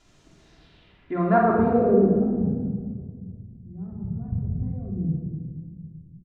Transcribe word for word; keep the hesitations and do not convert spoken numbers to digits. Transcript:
You'll never beat it in the